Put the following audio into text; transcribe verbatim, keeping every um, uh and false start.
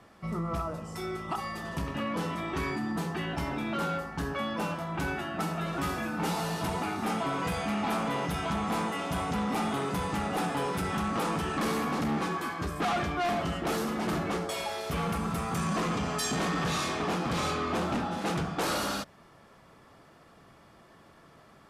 Morales.